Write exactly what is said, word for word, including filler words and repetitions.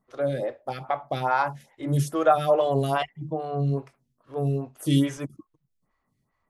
É pá, pá, pá, e mistura aula online com com físico.